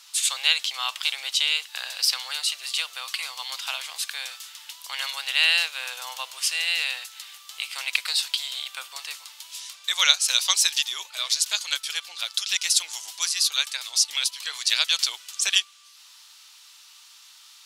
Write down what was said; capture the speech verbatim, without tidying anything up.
Ce sont elles qui m'ont appris le métier. Euh, c'est un moyen aussi de se dire, bah, ok, on va montrer à l'agence qu'on est un bon élève, euh, on va bosser euh, et qu'on est quelqu'un sur qui ils peuvent compter, quoi. Et voilà, c'est la fin de cette vidéo. Alors j'espère qu'on a pu répondre à toutes les questions que vous vous posiez sur l'alternance. Il ne me reste plus qu'à vous dire à bientôt. Salut!